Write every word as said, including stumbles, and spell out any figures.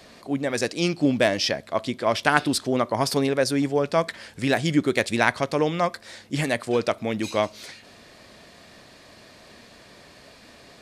úgynevezett inkumbensek, akik a status quo-nak a haszonélvezői voltak, hívjuk őket világhatalomnak, ilyenek voltak mondjuk a